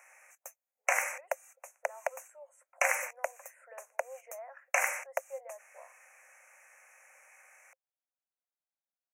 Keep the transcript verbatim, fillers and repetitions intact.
De plus, la ressource provenant du fleuve Niger est aussi aléatoire.